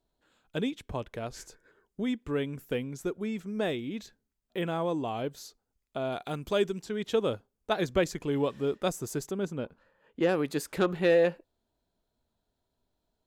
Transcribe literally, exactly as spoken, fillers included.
And each podcast, we bring things that we've made in our lives uh, and play them to each other. That is basically what the that's the system, isn't it? Yeah, we just come here